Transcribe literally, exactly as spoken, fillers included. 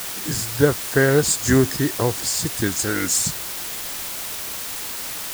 is the first duty of citizens.